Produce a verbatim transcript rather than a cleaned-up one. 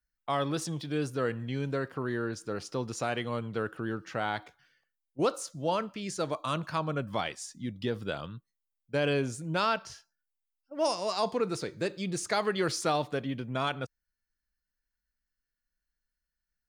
are listening to this, they're new in their careers, they're still deciding on their career track, what's one piece of uncommon advice you'd give them that is not, well, I'll put it this way, that you discovered yourself that you did not necessarily